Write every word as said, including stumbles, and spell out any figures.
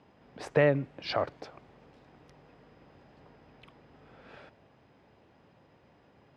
ستان شارت.